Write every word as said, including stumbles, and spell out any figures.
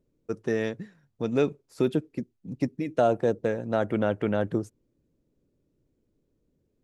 होते हैं। मतलब सोचो कि, कितनी ताकत है, नाटू नाटू नाटू।